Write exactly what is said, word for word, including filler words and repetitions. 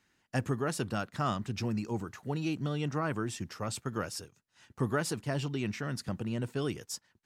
at Progressive dot com to join the over twenty-eight million drivers who trust Progressive. Progressive Casualty Insurance Company and Affiliates.